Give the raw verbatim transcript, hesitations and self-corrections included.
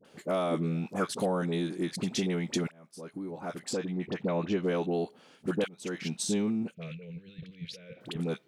um, Harriscorn is, is continuing to announce, like, we will have exciting new technology available for demonstration soon. Uh, no one really believes that, given that